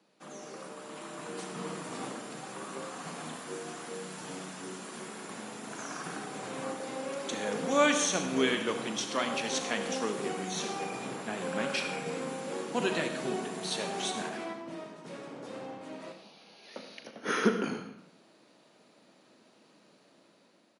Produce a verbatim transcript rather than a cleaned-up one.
There were some weird-looking strangers came through here recently, now you mention it. What do they call themselves now?